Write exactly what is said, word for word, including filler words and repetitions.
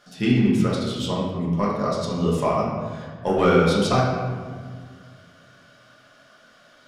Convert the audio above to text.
Hele min første sæson på min podcast, som hedder Far. Og øh, som sagt,